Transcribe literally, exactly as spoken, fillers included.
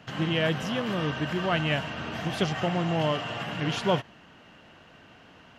четыре один, добивание, ну все же, по-моему, Вячеслав